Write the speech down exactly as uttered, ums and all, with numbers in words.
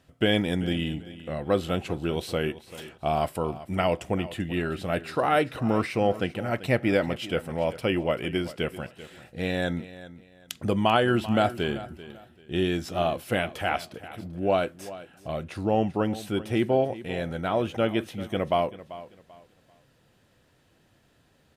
been in the uh, residential real estate uh, for now twenty-two years, and I tried commercial thinking, oh, it can't be that much different. Well, I'll tell you what, it is different. And the Myers method is uh, fantastic. What uh, Jerome brings to the table and the knowledge nuggets he's going to about